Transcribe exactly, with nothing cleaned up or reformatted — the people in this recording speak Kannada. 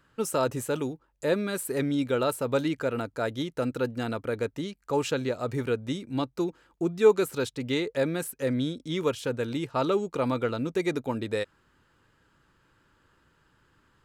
ಇದನ್ನು ಸಾಧಿಸಲು ಎಂಎಸ್ಎಂಇಗಳ ಸಬಲೀಕರಣಕ್ಕಾಗಿ ತಂತ್ರಜ್ಞಾನ ಪ್ರಗತಿ, ಕೌಶಲ್ಯ ಅಭಿವೃದ್ಧಿ ಮತ್ತು ಉದ್ಯೋಗ ಸೃಷ್ಟಿಗೆ ಎಂಎಸ್ಎಂಇ ಈ ವರ್ಷದಲ್ಲಿ ಹಲವು ಕ್ರಮಗಳನ್ನು ತೆಗೆದುಕೊಂಡಿದೆ.